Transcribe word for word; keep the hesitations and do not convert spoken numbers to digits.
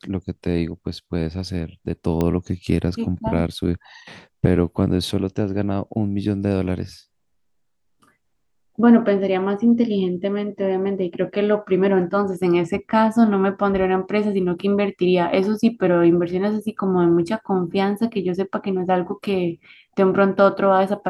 lo que te digo, pues puedes hacer de todo lo que quieras, Sí, claro. comprar, subir, pero cuando solo te has ganado un millón de dólares, Bueno, pensaría más inteligentemente, obviamente, y creo que lo primero, entonces, en ese caso, no me pondría una empresa, sino que invertiría, eso sí, pero inversiones así como de mucha confianza, que yo sepa que no es algo que de un pronto a otro va a desaparecer.